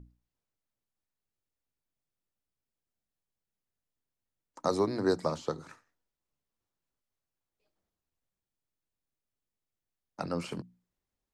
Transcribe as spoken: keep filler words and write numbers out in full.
اظن بيطلع الشجر. انا مش